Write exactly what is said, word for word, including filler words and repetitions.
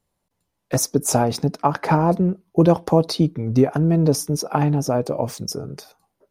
Es bezeichnet Arkaden oder auch Portiken, die an mindestens einer Seite offen sind.